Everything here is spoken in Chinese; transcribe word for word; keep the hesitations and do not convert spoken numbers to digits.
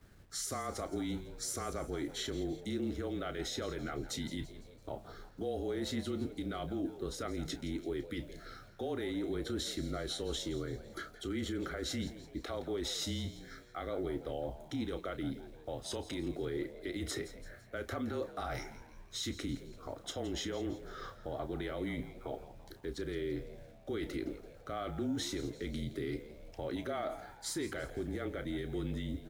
三十位三十岁上有影响力的少年人之一。哦，五岁的时阵，因阿母就送伊一支画笔，鼓励伊画出心内所想的。自迄时阵开始，伊透过诗啊甲画图记录家己哦所经过的一切，来探讨爱、失去、吼、哦、创伤、吼啊个疗愈吼的这个过程，甲女性的议题。吼，伊甲世界分享家己的文字，